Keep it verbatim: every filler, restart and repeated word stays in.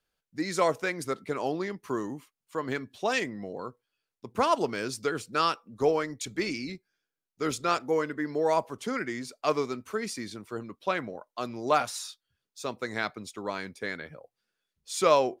These are things that can only improve from him playing more. The problem is there's not going to be, there's not going to be more opportunities other than preseason for him to play more unless something happens to Ryan Tannehill. So